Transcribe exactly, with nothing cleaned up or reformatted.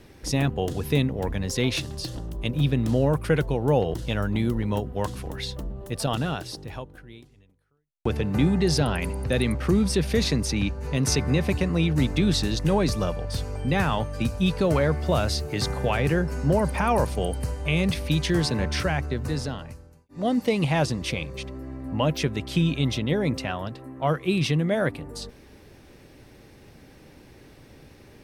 example within organizations, an even more critical role in our new remote workforce. It's on us to help create an encouragement with a new design that improves efficiency and significantly reduces noise levels. Now, the EcoAir Plus is quieter, more powerful, and features an attractive design. One thing hasn't changed. Much of the key engineering talent are Asian Americans.